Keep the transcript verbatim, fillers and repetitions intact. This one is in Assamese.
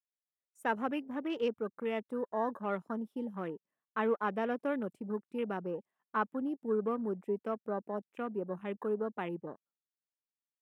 স্বাভাৱিকভাৱে এই প্ৰক্ৰিয়াটো অঘৰ্ষণশীল হয় আৰু আদালতৰ নথিভুক্তিৰ বাবে আপুনি পূৰ্ব মুদ্ৰিত প্ৰ পত্ৰ ব্যৱহাৰ কৰিব পাৰিব।